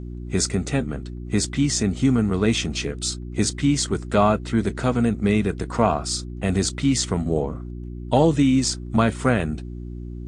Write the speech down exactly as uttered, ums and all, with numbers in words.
his contentment, his peace in human relationships, his peace with God through the covenant made at the cross, and his peace from war. All these, my friend,